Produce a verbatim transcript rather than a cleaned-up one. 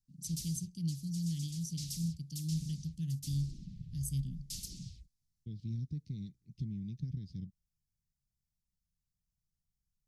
¿Se te hace que no funcionaría o será como que todo un reto para ti hacerlo? Pues fíjate que, que mi única reserva